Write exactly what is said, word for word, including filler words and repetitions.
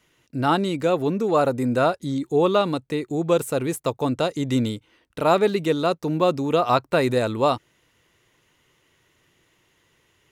ನಾನೀಗ ಒಂದು ವಾರದಿಂದ ಈ ಓಲಾ ಮತ್ತೆ ಊಬರ್ ಸರ್ವಿಸ್ ತಕ್ಕೊಂತ ಇದೀನಿ, ಟ್ರಾವೆಲ್ಲಿಗೆಲ್ಲ ತುಂಬಾ ದೂರ ಆಗ್ತಾ ಇದೆ ಅಲ್ವಾ.